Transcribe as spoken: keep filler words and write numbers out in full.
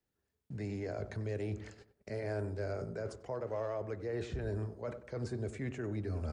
the uh, committee, and uh, that's part of our obligation, and what comes in the future, we don't know.